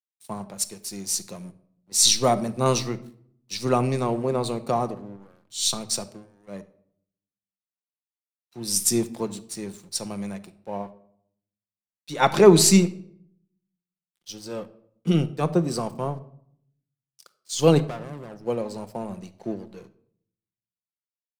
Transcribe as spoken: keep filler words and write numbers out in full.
Enfin, parce que, tu sais, c'est comme... Si je rappe maintenant, je veux, je veux l'emmener dans, au moins dans un cadre où je sens que ça peut être positif, productif, que ça m'amène à quelque part. Puis après aussi, je veux dire, quand tu as des enfants, souvent les parents ils envoient leurs enfants dans des cours de